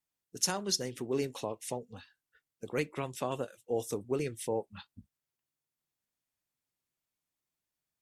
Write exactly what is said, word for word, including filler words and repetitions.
The town was named for William Clark Falkner, the great-grandfather of author William Faulkner.